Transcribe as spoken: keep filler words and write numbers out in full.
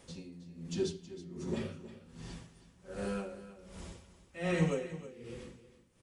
just just before. Uh, anyway,